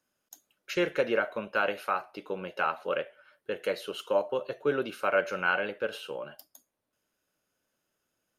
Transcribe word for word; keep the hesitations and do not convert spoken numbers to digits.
Cerca di raccontare i fatti con metafore, perché il suo scopo è quello di far ragionare le persone.